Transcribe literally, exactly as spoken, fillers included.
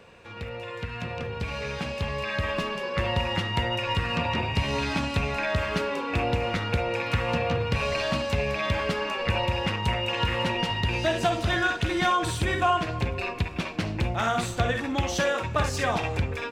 Faites entrer le client suivant. Installez-vous mon cher patient.